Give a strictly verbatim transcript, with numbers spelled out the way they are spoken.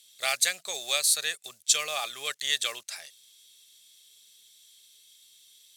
ରାଜାଙ୍କ ଉଆସରେ ଉଜ୍ଜଳ ଆଲୁଅଟିଏ ଜଳୁଥାଏ।